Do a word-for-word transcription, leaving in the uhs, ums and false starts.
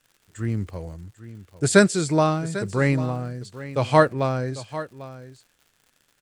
Dream poem. Dream poem. The senses lie, the, senses the brain lie, lies, the, brain the heart lies, the heart lies.